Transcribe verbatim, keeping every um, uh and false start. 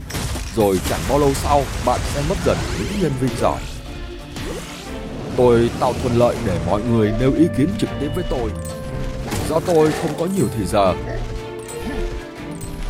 Rồi chẳng bao lâu sau, bạn sẽ mất dần những nhân viên giỏi. Tôi tạo thuận lợi để mọi người nêu ý kiến trực tiếp với tôi. Do tôi không có nhiều thời giờ.